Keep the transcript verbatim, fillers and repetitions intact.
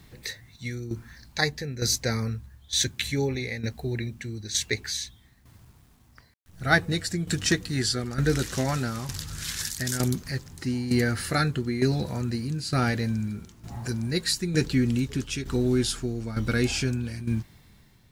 you tighten this down securely and according to the specs. Right, next thing to check is I'm under the car now, and I'm at the uh, front wheel on the inside, and the next thing that you need to check always for vibration and